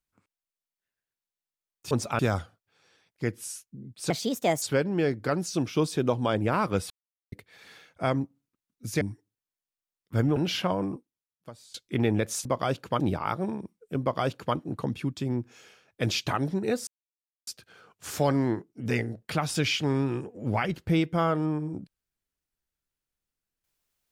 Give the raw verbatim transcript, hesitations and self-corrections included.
Uns an. Ja, jetzt schießt der Sven mir ganz zum Schluss hier nochmal ein Jahres. Ähm, sehr, wenn wir uns schauen, was in den letzten Bereich Quanten Jahren im Bereich Quantencomputing entstanden ist, von den klassischen Whitepapern,